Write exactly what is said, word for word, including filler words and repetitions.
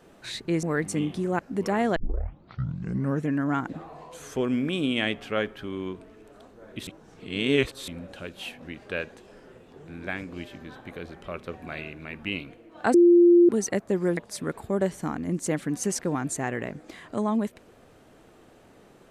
is words in Gila, the dialect in northern Iran. For me, I try to stay in touch with that language because it's part of my, my being. I was at the Recordathon in San Francisco on Saturday, along with